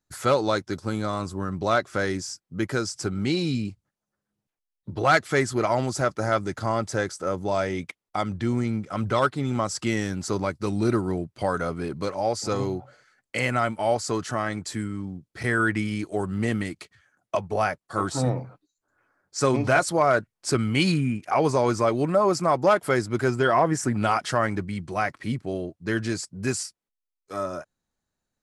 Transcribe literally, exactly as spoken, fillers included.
felt like the Klingons were in blackface, because to me, blackface would almost have to have the context of like, I'm doing, I'm darkening my skin. So like the literal part of it, but also, and I'm also trying to parody or mimic a black person. So mm-hmm. that's why, to me, I was always like, well, no, it's not blackface, because they're obviously not trying to be black people. They're just this uh,